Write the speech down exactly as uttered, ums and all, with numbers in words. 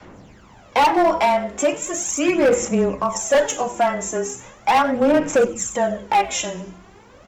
M O M takes a serious view of such offences and will take stern action.